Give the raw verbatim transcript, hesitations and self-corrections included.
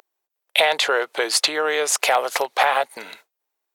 Anteroposterior skeletal pattern.